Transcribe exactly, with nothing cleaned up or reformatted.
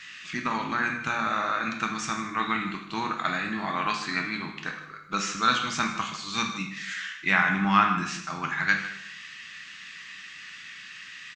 في ده والله. انت انت مثلا راجل دكتور، على عيني وعلى راسي، جميل وبتاع، بس بلاش مثلا التخصصات دي، يعني مهندس او الحاجات.